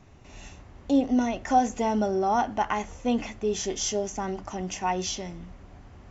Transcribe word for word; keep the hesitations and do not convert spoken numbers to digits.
IT might cost them A lot but I think they should show some contrition